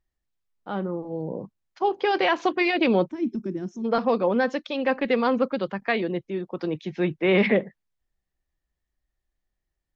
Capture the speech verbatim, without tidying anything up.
あの、東京で遊ぶよりもタイとかで遊んだ方が同じ金額で満足度高いよねっていうことに気づいて、